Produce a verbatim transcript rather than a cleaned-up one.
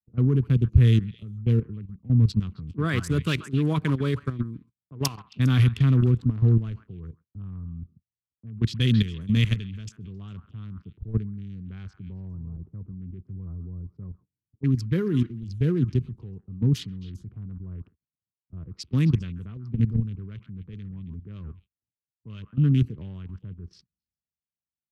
I would have had to pay a very, like almost nothing. Right. So that's like you're walking away from a lot. And I had kind of worked my whole life for it, um, which they knew, and they had invested a lot of time supporting me in basketball and like helping me get to where I was. So it was very, it was very difficult emotionally to kind of like uh, explain to them that I was going to go in a direction that they didn't want me to go. But underneath it all, I just had this